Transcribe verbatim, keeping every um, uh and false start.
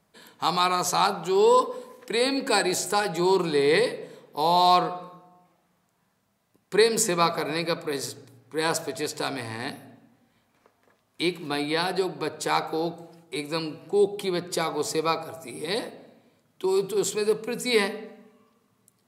हमारा साथ जो प्रेम का रिश्ता जोड़ ले और प्रेम सेवा करने का प्रयास प्रचेष्टा में है। एक मैया जो बच्चा को एकदम कोख की बच्चा को सेवा करती है तो तो उसमें तो प्रीति है।